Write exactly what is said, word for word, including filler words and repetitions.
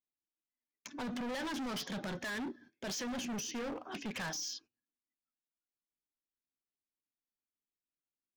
El problema es mostra, per tant, per ser una solució eficaç.